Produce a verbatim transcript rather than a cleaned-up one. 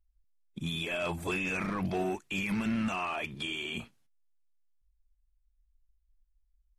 Я вырву им ноги.